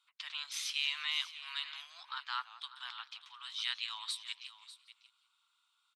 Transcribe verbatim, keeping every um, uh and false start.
Mettere insieme un menù adatto per la tipologia di ospiti.